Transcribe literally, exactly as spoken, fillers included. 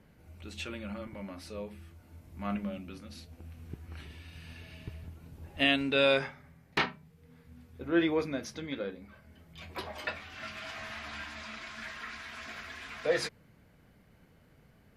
just chilling at home by myself, minding my own business. And uh, it really wasn't that stimulating. Basically,